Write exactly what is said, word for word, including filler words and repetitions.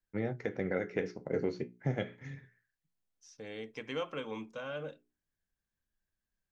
Mira que tenga de queso, eso sí. Sí, que te iba a preguntar.